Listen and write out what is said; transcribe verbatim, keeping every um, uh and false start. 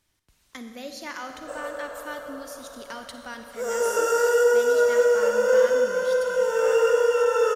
An welcher Autobahnabfahrt muss ich die Autobahn verlassen, wenn ich nach Baden-Baden möchte?